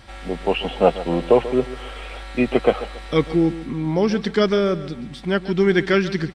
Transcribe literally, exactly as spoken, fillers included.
да почне с нас подготовка и така. Ако може така да, с някои думи да кажете